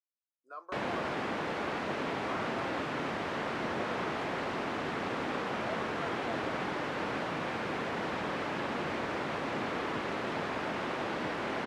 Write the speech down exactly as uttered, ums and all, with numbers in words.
Number one.